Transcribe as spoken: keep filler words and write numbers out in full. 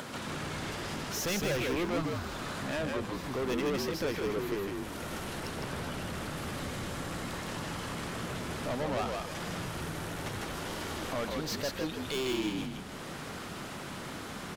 Sempre ajuda, né? O Golden Eagle sempre ajuda, filho. Então vamos lá. Ó, Jeans Captain A.